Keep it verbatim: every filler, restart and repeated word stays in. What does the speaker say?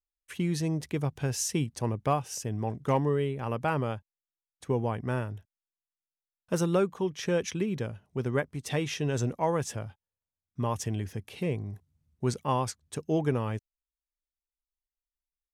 refusing to give up her seat on a bus in Montgomery, Alabama, to a white man. As a local church leader with a reputation as an orator, Martin Luther King was asked to organize